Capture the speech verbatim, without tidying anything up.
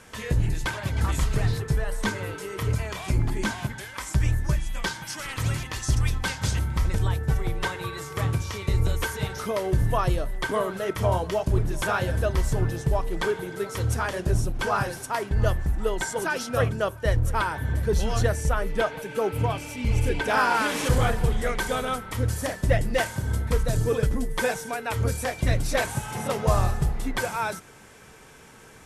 Cold fire, burn napalm, walk with desire. Fellow soldiers walking with me, links are tighter than supplies. Tighten up, little soldier, straighten up that tie. Cause you just signed up to go cross seas to die. Here's your rifle, young gunner, protect that neck. Cause that bulletproof vest might not protect that chest. So uh, keep your eyes